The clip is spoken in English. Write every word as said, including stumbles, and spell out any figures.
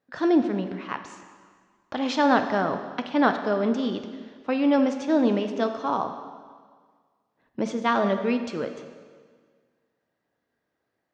coming for me perhaps. But I shall not go. I cannot go, indeed, for you know Miss Tilney may still call." Missus Allen agreed to it.